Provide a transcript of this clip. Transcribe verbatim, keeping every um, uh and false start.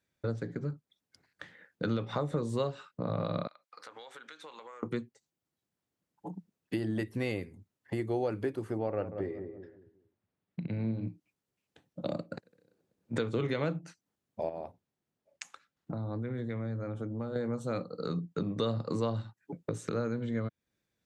ثلاثة كده. اللي بحرف الظا آه... طب هو في البيت ولا بره البيت؟ في الاتنين، في جوه البيت وفي بره البيت. مم. آه... انت بتقول جماد؟ اه. اه دي مش جماد، انا في دماغي مثلا الظه ظه، بس لا دي مش جماد.